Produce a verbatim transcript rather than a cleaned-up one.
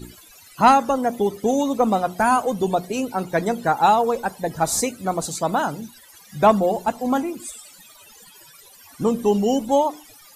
Habang natutulog ang mga tao, dumating ang kanyang kaaway at naghasik na masasamang damo at umalis. Nung tumubo